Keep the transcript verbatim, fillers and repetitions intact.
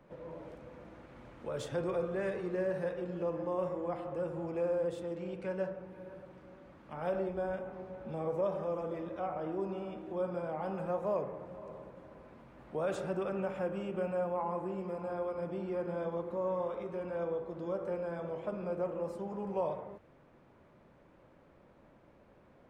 وأشهد أن لا إله إلا الله وحده لا شريك له علم ما ظهر للأعين وما عنها غاب. وأشهد أن حبيبنا وعظيمنا ونبينا وقائدنا وقدوتنا محمدا رسول الله